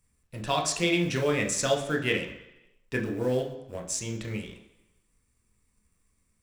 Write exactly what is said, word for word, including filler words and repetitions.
Intoxicating joy and self-forgetting did the world once seem to me.